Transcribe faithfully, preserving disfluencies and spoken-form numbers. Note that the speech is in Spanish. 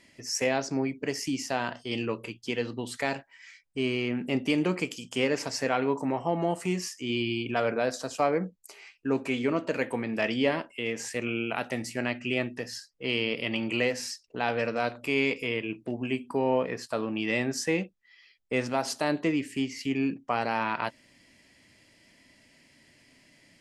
seas muy precisa en lo que quieres buscar. Eh, entiendo que quieres hacer algo como home office y la verdad está suave. Lo que yo no te recomendaría es el atención a clientes eh, en inglés. La verdad que el público estadounidense es bastante difícil para